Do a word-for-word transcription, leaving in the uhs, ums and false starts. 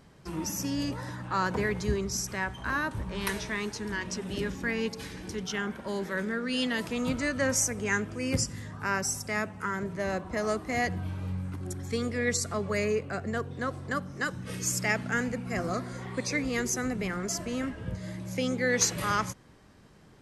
You see, uh, they're doing step up and trying to not to be afraid to jump over. Marina, can you do this again, please? Uh, step on the pillow pit. Fingers away. Uh, nope, nope, nope, nope. Step on the pillow. Put your hands on the balance beam. Fingers off.